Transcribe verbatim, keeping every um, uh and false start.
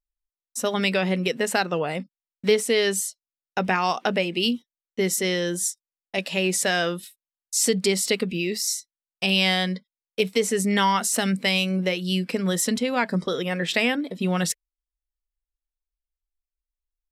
So let me go ahead and get this out of the way. This is about a baby. This is a case of sadistic abuse. And if this is not something that you can listen to, I completely understand. If you want to